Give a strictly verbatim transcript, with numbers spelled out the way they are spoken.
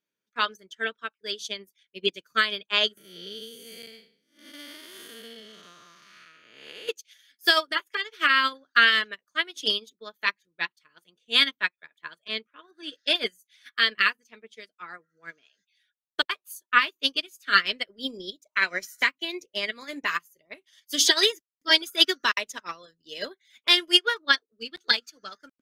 problems in turtle populations, maybe a decline in eggs. So that's kind of how um, climate change will affect reptiles and can affect reptiles, and probably is um, as the temperatures are warming. But I think it is time that we meet our second animal ambassador. So Shelly is going to say goodbye to all of you, and we would want we would like to welcome